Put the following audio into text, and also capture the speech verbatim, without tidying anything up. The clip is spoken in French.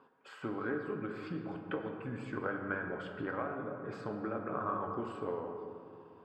Ce réseau de fibres tordues sur elles-mêmes en spirale est semblable à un ressort.